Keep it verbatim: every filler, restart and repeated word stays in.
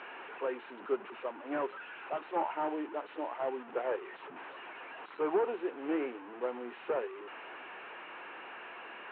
place is good for something else. That's not how we, that's not how we behave. So what does it mean when we say